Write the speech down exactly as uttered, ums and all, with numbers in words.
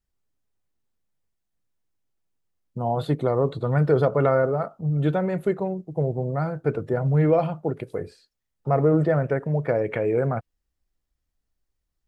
No, sí, claro, totalmente. O sea, pues la verdad, yo también fui con, como con unas expectativas muy bajas porque pues Marvel últimamente como que ha decaído demasiado.